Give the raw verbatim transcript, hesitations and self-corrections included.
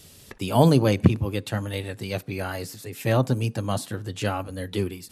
The only way people get terminated at the F B I is if they fail to meet the muster of the job and their duties.